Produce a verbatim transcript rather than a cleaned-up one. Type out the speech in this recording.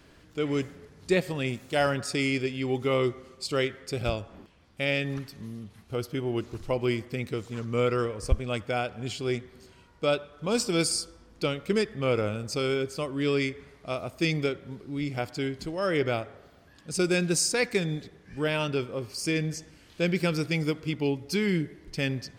that would definitely guarantee that you will go straight to hell. And most people would, would probably think of, you know, murder or something like that initially. But most of us don't commit murder, and so it's not really a, a thing that we have to, to worry about. And so then the second round of, of sins then becomes a thing that people do tend